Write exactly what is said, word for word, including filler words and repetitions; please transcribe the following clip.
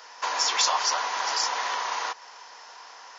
Mister Soft Side.